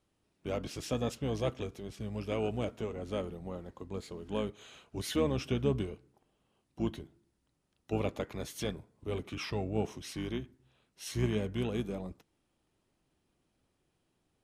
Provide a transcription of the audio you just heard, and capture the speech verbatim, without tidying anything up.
ja bi se sada smio zakleti, mislim, možda je ovo moja teorija zavjere, moja nekoj blesavoj glavi, u sve ono što je dobio Putin, povratak na scenu, veliki show-off u Siriji, Sirija je bila idealan